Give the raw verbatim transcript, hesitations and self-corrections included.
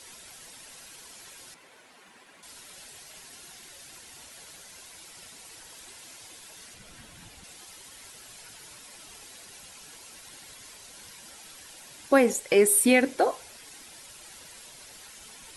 Pues es cierto.